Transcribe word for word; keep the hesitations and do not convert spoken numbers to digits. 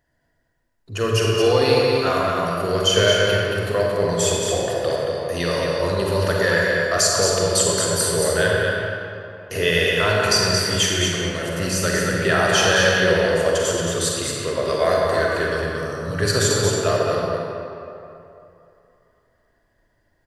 Giorgio Poi ha una voce che purtroppo non sopporto. Io ogni volta che ascolto la sua canzone, e anche se in featuring con un artista che mi piace, io faccio subito skip, vado avanti perché non, non riesco a sopportarlo.